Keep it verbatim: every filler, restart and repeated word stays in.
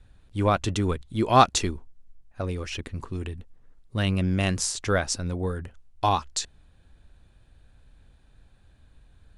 You ought to do it. You ought to, Alyosha concluded, laying immense stress on the word ought.